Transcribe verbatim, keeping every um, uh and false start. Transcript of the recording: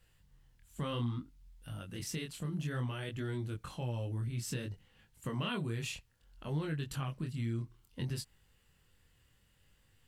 from, uh, they say it's from Jeremiah during the call where he said, "For my wish, I wanted to talk with you and to